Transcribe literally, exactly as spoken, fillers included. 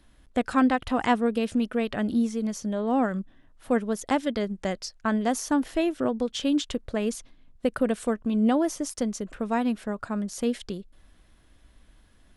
Their conduct, however, gave me great uneasiness and alarm, for it was evident that, unless some favorable change took place, they could afford me no assistance in providing for our common safety.